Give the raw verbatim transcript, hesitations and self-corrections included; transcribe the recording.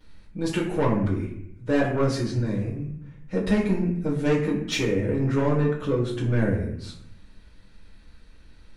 Mister Quarmby, that was his name, had taken a vacant chair and drawn it close to Marian's.